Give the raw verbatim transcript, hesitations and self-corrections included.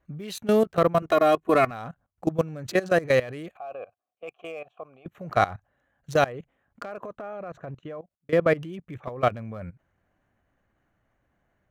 विष्णु धर्मान्तरा पुराणआ गुबुन मोनसे जायगायारि आरो एखे समनि फुंखा जाय कारक'टा राजखान्थियाव बेबायदि बिफाव लादोंमोन।